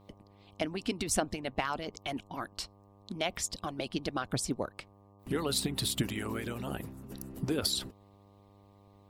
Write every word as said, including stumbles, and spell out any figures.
and we can do something about it and aren't. Next on Making Democracy Work. You're listening to Studio eight oh nine. This